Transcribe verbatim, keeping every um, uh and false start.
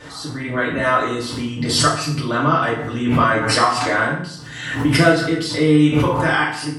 So reading right now is The Destruction Dilemma, I believe by Josh Gans, because it's a book that actually